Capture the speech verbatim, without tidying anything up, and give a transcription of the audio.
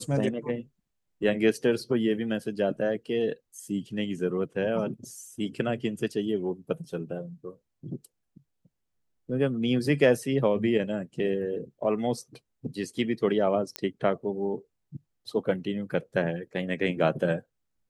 में कहीं ना देखो। कहीं यंगस्टर्स को ये भी मैसेज जाता है कि सीखने की जरूरत है, और सीखना किन से चाहिए वो भी पता चलता है उनको। क्योंकि म्यूजिक ऐसी हॉबी है ना कि ऑलमोस्ट जिसकी भी थोड़ी आवाज ठीक ठाक हो वो उसको कंटिन्यू करता है, कहीं ना कहीं गाता है।